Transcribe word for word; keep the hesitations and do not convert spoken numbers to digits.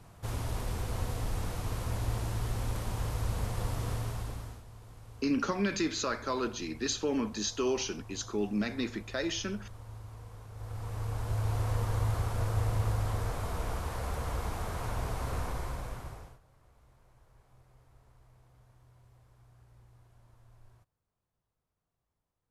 In cognitive psychology, this form of distortion is called magnification.